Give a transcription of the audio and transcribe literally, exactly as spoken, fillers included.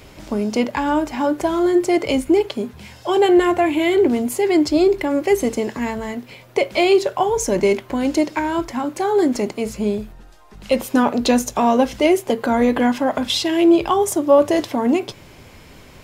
pointed out how talented is Nikki. On another hand, when Seventeen come visiting Island, the Eight also did pointed out how talented is he. It's not just all of this, the choreographer of SHINee also voted for Nikki.